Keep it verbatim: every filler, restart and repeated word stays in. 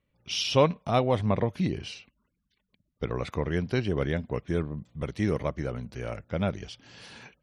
Son aguas marroquíes, pero las corrientes llevarían cualquier vertido rápidamente a Canarias.